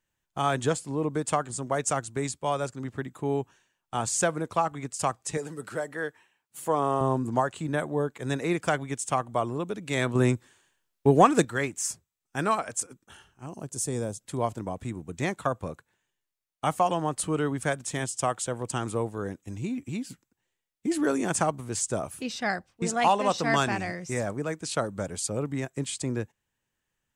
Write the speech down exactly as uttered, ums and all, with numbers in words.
uh, in just a little bit, talking some White Sox baseball. That's going to be pretty cool. Uh, seven o'clock, we get to talk to Taylor McGregor from the Marquee Network. And then eight o'clock, we get to talk about a little bit of gambling with one of the greats. I know it's I don't like to say that too often about people, but Dan Karpuk, I follow him on Twitter. We've had the chance to talk several times over, and, and he he's he's really on top of his stuff. He's sharp. We he's like all the about the money. Betters. Yeah, we like the sharp betters. So it'll be interesting to